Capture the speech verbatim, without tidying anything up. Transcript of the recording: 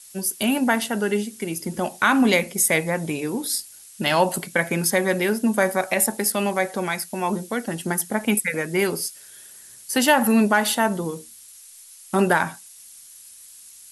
os embaixadores de Cristo. Então, a mulher que serve a Deus, né? Óbvio que para quem não serve a Deus, não vai, va- essa pessoa não vai tomar isso como algo importante, mas para quem serve a Deus, você já viu um embaixador andar?